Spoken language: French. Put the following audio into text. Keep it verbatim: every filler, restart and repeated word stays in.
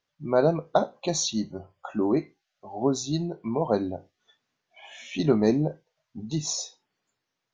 Madame A. Cassive, Chloé, Rosine Morel, Philomèle, dix.